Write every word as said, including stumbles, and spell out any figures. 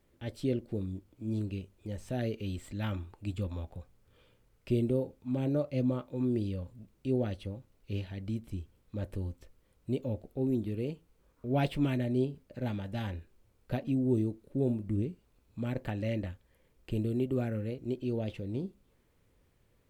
achiel kuom nyinge Nyasaye e Islam gi jomoko. Kendo mano ema omiyo iwacho e hadithi mathoth ni ok owinjore wach mana ni Ramadhan ka iwuoyo kuom dwe mar kalenda, kendo ni dwarore ni iwacho ni